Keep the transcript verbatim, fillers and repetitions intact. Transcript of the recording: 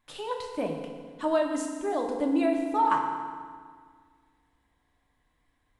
Can't think how I was thrilled at the mere thought.